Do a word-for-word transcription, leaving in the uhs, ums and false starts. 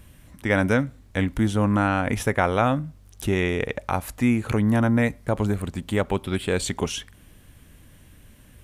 Τι κάνετε, ελπίζω να είστε καλά και αυτή η χρονιά να είναι κάπως διαφορετική από το δύο χιλιάδες είκοσι.